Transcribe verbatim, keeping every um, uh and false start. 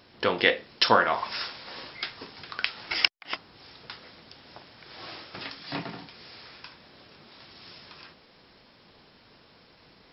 don't get torn off.